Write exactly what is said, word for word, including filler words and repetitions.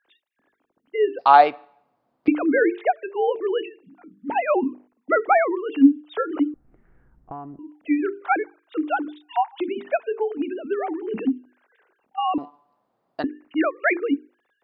is I become very skeptical of religion. My own, my own religion, certainly. Um, they're kind of sometimes taught to be skeptical even of their own religion. Um, and, you know, frankly,